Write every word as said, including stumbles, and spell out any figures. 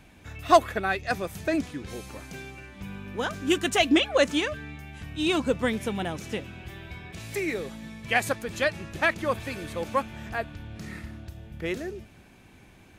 How can I ever thank you, Oprah? Well, you could take me with you. You could bring someone else, too. Deal. Gas up the jet and pack your things, Oprah. And... Palin?